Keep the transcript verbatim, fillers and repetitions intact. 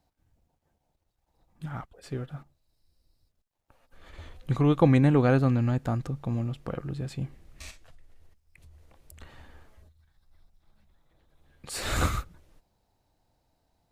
Ah, pues sí, ¿verdad? Yo creo que conviene en lugares donde no hay tanto, como en los pueblos y así.